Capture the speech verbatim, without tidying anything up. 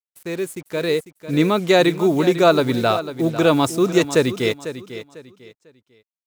ಸೆರೆ ಸಿಕ್ಕರೆ ನಿಮಗ್ಯಾರಿಗೂ ಉಳಿಗಾಲವಿಲ್ಲ. ಉಗ್ರ ಮಸೂದ್ ಎಚ್ಚರಿಕೆ.